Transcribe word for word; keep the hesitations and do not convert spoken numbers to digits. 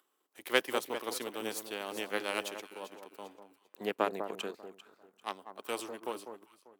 Kvety vás prosíme doneste, ale nie veľa, radšej čokoládu potom. Nepárny počet. Áno, a teraz už mi povedz.